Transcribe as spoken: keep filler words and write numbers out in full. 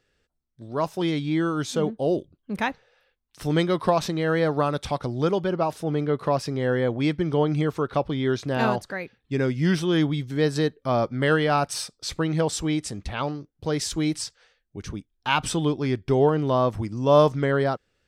roughly a year or so mm-hmm. old. Okay. Flamingo Crossing area. Rana, talk a little bit about Flamingo Crossing area. We have been going here for a couple of years now. Oh, it's great. You know, usually we visit uh, Marriott's Spring Hill Suites and Town Place Suites, which we absolutely adore and love. We love Marriott.